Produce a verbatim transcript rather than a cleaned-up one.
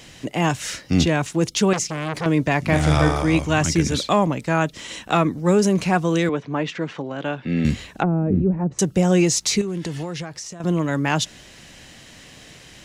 F, mm. Jeff, with Joyce Yang coming back after oh, her Grieg last season. Oh, my God. Um, Rosencavalier with Maestro Folletta. Mm. Uh, mm. You have Sibelius two and Dvorak seven on our master.